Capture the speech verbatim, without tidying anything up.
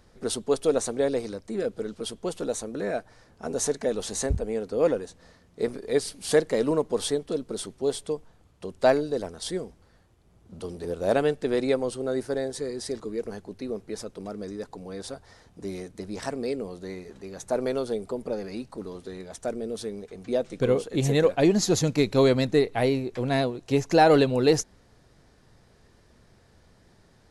presupuesto de la Asamblea Legislativa, pero el presupuesto de la Asamblea anda cerca de los sesenta millones de dólares. Es, es cerca del uno por ciento del presupuesto total de la nación. Donde verdaderamente veríamos una diferencia es si el gobierno ejecutivo empieza a tomar medidas como esa, de, de viajar menos, de, de gastar menos en compra de vehículos, de gastar menos en, en viáticos, Pero, etcétera. Ingeniero, hay una situación que, que obviamente hay una que es claro, le molesta.